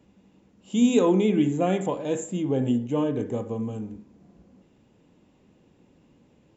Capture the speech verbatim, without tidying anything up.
he only resigned from S T when he joined the government